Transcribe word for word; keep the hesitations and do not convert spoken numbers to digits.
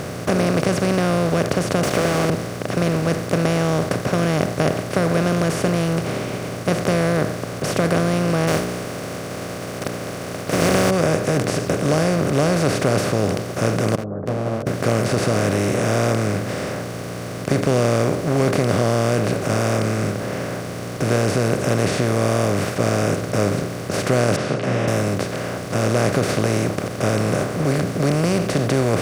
I mean, because we know what testosterone, I mean, with the male component, but for women listening, if they're struggling with... You know, it's, life, lives are stressful at the moment in our current society. Um, people are working hard. Um, there's a, an issue of, uh, of stress and uh, lack of sleep, and we, we need to do a